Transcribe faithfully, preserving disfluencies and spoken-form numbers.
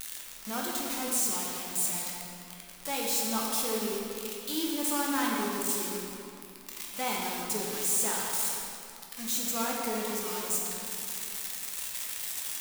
nodded her head slightly and said, "They shall not kill you, even if I'm angry with you. Then I will do it myself." And she dried Gerda's eyes.